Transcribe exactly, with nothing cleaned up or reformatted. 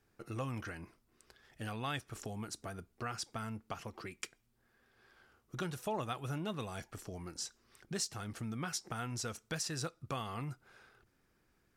at Lohengrin in a live performance by the brass band Battle Creek. We're going to follow that with another live performance, this time from the massed bands of Bess's Barn,